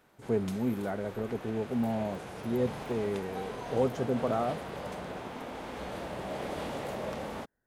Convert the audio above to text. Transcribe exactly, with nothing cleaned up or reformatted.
Fue muy larga, creo que tuvo como siete, ocho temporadas.